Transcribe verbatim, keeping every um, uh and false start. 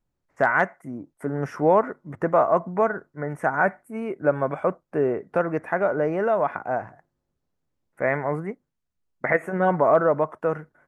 سعادتي في المشوار بتبقى اكبر من سعادتي لما بحط تارجت حاجة قليلة واحققها. فاهم قصدي؟ بحس ان انا بقرب اكتر،